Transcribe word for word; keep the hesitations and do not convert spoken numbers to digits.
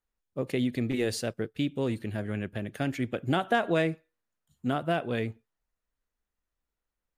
Okay, you can be a separate people, you can have your own independent country, but not that way. Not that way.